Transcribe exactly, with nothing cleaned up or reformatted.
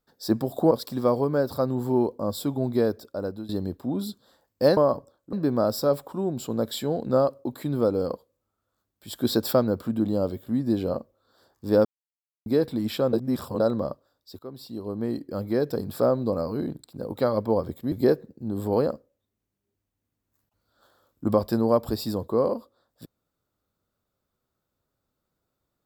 C'est pourquoi, lorsqu'il va remettre à nouveau un second guet à la deuxième épouse, son action n'a aucune valeur, puisque cette femme n'a plus de lien avec lui déjà. C'est comme s'il remet un guet à une femme dans la rue qui n'a aucun rapport avec lui. Le guet ne vaut rien. Le Barthénora précise encore